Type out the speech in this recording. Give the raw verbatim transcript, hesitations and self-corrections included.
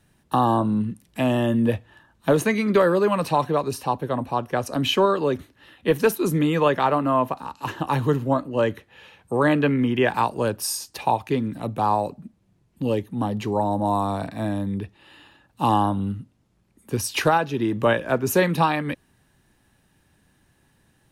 Um, and I was thinking, do I really want to talk about this topic on a podcast? I'm sure, like, if this was me, like, I don't know if I, I would want, like, random media outlets talking about, like, my drama and um, this tragedy. But at the same time,